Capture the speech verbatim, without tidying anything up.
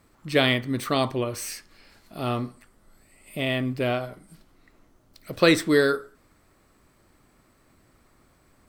giant metropolis, um, and uh, a place where